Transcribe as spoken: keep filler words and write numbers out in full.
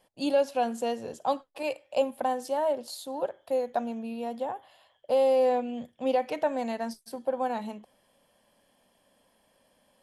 Y los franceses, aunque en Francia del Sur, que también vivía allá, em, mira que también eran súper buena gente.